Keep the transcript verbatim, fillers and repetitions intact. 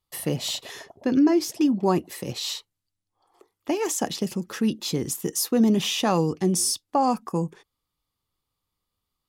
fish, but mostly whitefish. They are such little creatures that swim in a shoal and sparkle